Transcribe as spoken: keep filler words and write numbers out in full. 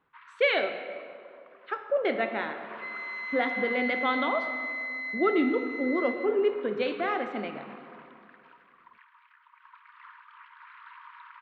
seyo hakkunde Dakar place de l'indépendance woni nokku wuro hollitto jeytaare Sénégal